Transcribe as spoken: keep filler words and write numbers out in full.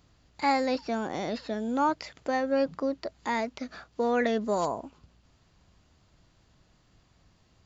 Alison is not very good at volleyball.